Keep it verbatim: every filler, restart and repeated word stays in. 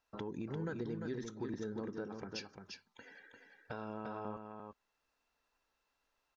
in una delle migliori scuole del nord della Francia. Uh,